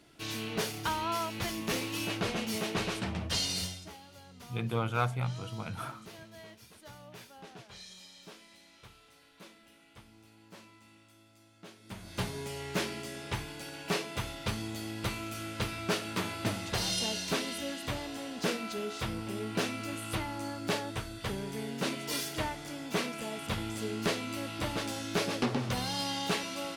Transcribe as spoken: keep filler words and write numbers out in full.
Dentro de desgracia, pues bueno.